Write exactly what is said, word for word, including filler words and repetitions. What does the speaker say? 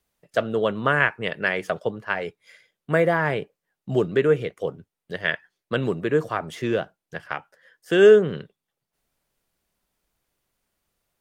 จำนวนมากเนี่ยในสังคมไทยไม่ได้หมุนไปด้วยเหตุผลนะฮะมันหมุนไปด้วยความเชื่อนะครับซึ่ง